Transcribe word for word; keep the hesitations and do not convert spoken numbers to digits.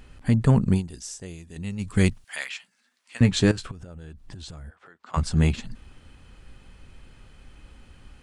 I don't mean to say that any great passion can exist without a desire for consummation.